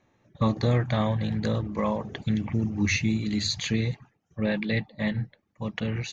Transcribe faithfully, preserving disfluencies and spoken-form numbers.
Other towns in the borough include Bushey, Elstree, Radlett and Potters.